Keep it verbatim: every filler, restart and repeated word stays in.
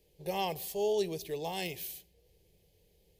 God fully with your life.